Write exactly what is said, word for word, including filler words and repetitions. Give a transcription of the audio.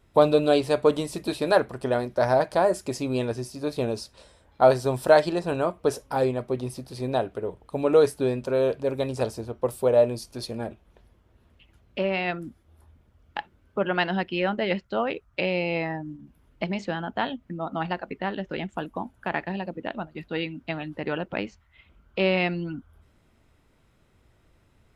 cuando no hay ese apoyo institucional, porque la ventaja de acá es que si bien las instituciones a veces son frágiles o no, pues hay un apoyo institucional, pero ¿cómo lo ves tú dentro de, de organizarse eso por fuera de lo institucional? Em, por lo menos aquí donde yo estoy, em, es mi ciudad natal, no, no es la capital, estoy en Falcón, Caracas es la capital, bueno, yo estoy en, en el interior del país. Em,